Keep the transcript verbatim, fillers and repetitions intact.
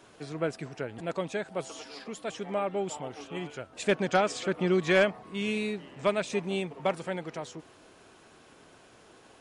z lubelskich uczelni. Na koncie chyba szósta, siódma albo ósma, już nie liczę. Świetny czas, świetni ludzie i dwanaście dni bardzo fajnego czasu.